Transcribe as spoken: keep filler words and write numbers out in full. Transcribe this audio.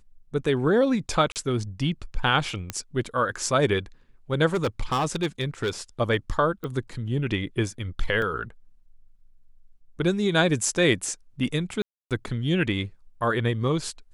but they rarely touch those deep passions which are excited whenever the positive interest of a part of the community is impaired. But in the United States, the interests of the community are in a most